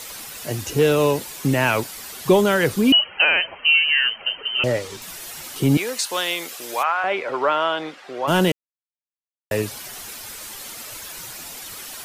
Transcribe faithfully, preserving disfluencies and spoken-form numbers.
until now. Golnar, if we... Hey, can you explain why Iran wanted...